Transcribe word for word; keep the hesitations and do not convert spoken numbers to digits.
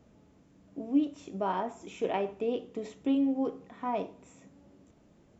which bus should I take to Springwood Heights